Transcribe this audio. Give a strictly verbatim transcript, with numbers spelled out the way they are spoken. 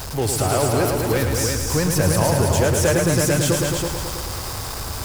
Style with Quince. Quince has all the jet-setting essentials.